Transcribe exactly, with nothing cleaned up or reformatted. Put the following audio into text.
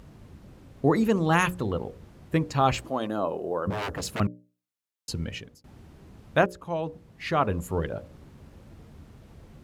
Or even laughed a little. Think Tosh point oh or America's Funniest Submissions. That's called Schadenfreude.